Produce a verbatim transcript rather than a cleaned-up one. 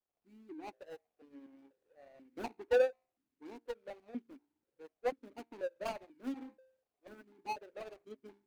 في نشأة البرد كده ويمكن لو ممكن الصبح مثلا بعد المغرب يعني بعد المغرب يمكن